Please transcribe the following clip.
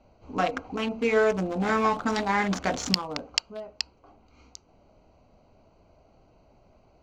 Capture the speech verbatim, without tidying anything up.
like lengthier than the normal curling iron. It's got a smaller clip.